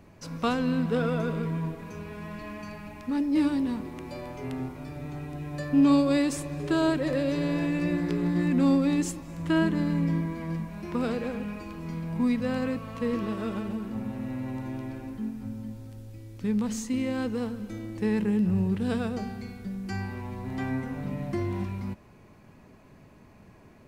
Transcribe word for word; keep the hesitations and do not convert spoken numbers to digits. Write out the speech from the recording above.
Espalda, mañana no estaré, no estaré para cuidártela. Demasiada ternura